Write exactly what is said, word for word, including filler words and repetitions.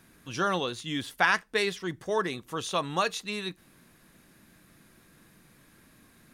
journalists use fact-based reporting for some much-needed